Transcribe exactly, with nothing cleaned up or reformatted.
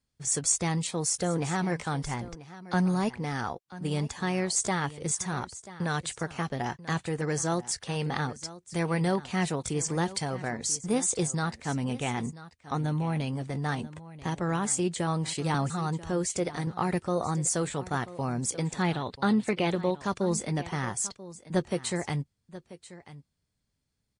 Substantial Stonehammer content. Unlike now, the entire staff is top-notch per capita. After the results came out, there were no casualties leftovers. This is not coming again. On the morning of the ninth, paparazzi Zhang Xiaohan posted an article on social platforms entitled "Unforgettable Couples in the Past." The picture and